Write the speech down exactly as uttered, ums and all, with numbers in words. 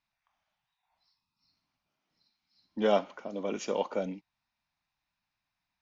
Ja, Karneval ist ja auch kein